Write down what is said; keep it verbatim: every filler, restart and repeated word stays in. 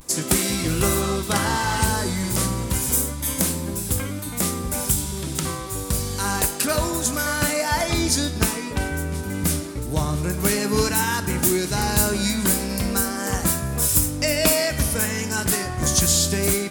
to be loved by you. I close my eyes at night, wondering where would I be without you in mind. Everything I did was just stay